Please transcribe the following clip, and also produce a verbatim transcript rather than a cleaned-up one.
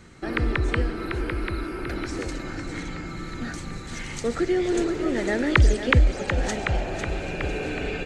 臆病者の方が長生きできるってことはあるけど。